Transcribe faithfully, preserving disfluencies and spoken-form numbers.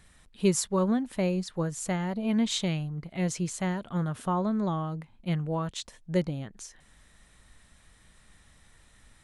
His swollen face was sad and ashamed as he sat on a fallen log and watched the dance.